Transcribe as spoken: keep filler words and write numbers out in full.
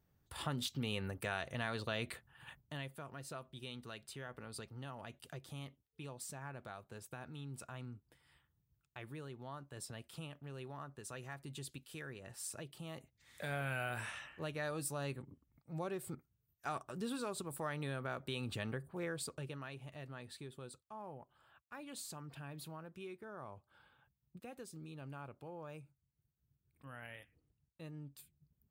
punched me in the gut, and I was like, and I felt myself beginning to like tear up, and I was like, no, I, I can't feel sad about this. That means I'm, I really want this, and I can't really want this. I have to just be curious. I can't, uh, like, I was like, what if, uh, this was also before I knew about being genderqueer, so like in my head, my excuse was, oh, I just sometimes want to be a girl. That doesn't mean I'm not a boy. Right. And